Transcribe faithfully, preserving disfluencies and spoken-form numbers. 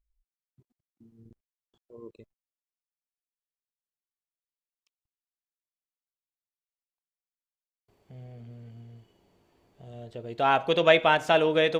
Okay. हम्म, हम्म, हम्म। अच्छा भाई, तो आपको तो भाई पाँच साल हो गए तो